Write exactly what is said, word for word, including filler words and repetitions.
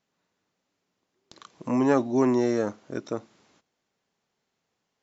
у меня гоняя это